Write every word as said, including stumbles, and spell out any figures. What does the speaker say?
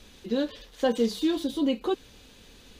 Deux, ça c'est sûr, ce sont des codes